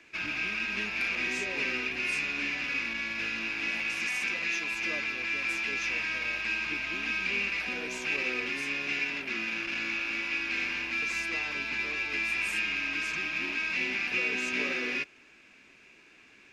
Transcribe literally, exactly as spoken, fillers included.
Existential struggle against facial hair. We need new curse words. For slimy perverts and sleaze, we need new curse words.